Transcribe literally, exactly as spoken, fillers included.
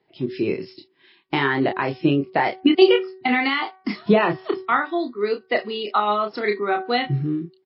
confused. And I think that... You think it's internet? Yes. Our whole group that we all sort of grew up with, mm-hmm.